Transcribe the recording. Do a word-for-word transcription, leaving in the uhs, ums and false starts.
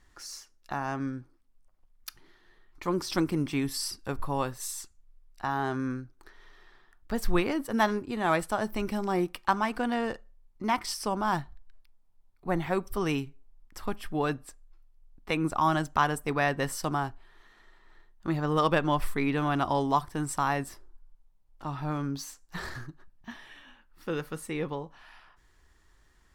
um, Drunk's Drunken Juice, of course. Um, but it's weird. And then, you know, I started thinking, like, am I going to, next summer, when hopefully, touch wood, things aren't as bad as they were this summer, and we have a little bit more freedom, we're not all locked inside our homes for the foreseeable.